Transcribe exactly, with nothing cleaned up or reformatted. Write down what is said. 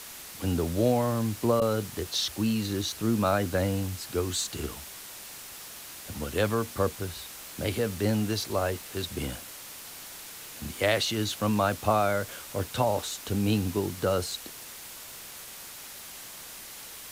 when the warm blood that squeezes through my veins goes still, and whatever purpose may have been this life has been, and the ashes from my pyre are tossed to mingle dust